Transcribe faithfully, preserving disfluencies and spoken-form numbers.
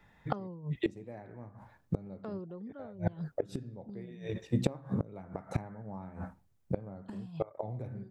Ừ. Chuyện xảy ra, đúng hông? Nên là cũng Ừ, phải, đúng rồi nhỉ. a, phải xin một cái Ừm. cái job làm part-time ở ngoài để mà cũng À. có ổn định. Ừm.